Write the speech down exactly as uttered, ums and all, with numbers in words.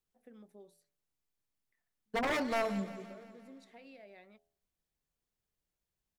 في المفاصل. لا والله. بجد دي مش حقيقة يعني.